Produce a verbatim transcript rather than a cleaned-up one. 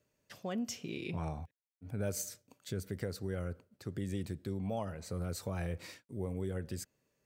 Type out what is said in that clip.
twenty. Wow. That's just because we are too busy to do more. So that's why when we are dis-